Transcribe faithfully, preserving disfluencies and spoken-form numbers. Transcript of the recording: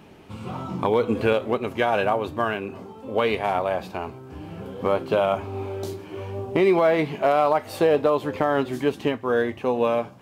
I wouldn't uh, wouldn't have got it. I was burning way high last time. But uh, anyway, uh, like I said, those returns are just temporary till uh,